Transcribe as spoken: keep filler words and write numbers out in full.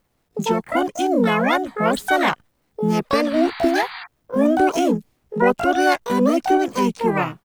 ᱡᱚᱠᱷᱚᱱ ᱤᱧ ᱱᱟᱣᱟᱱ ᱦᱚᱲ ᱥᱟᱞᱟᱜ ᱧᱮᱯᱮᱞ ᱦᱩᱭᱩᱜ ᱛᱤᱧᱟ ᱩᱱᱫᱚ ᱤᱧ ᱵᱚᱛᱚᱨ ᱨᱮᱭᱟᱜ ᱟᱹᱱᱟᱹᱭᱠᱟᱹᱣᱤᱧ ᱟᱹᱭᱠᱟᱹᱣᱟ ᱾